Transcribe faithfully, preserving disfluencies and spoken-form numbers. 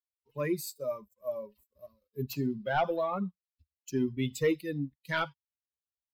place of, of uh, into Babylon to be taken cap